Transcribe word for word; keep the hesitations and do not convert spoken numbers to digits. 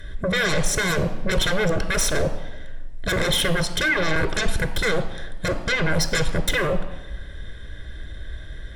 There, saying, which I wasn't hustling, and as she was generally off the key and always off the tune,